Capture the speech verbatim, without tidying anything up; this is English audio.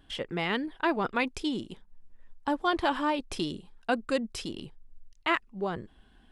Shit, man, I want my tea. I want a high tea, a good tea. At one.